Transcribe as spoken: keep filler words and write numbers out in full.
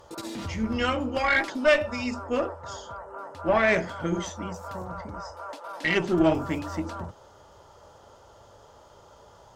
Do you know why I collect these books? Why I host these parties? Everyone thinks it's